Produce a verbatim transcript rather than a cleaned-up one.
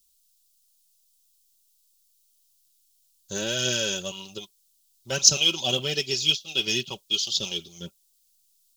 He, anladım. Ben sanıyorum arabayla geziyorsun da veri topluyorsun sanıyordum ben.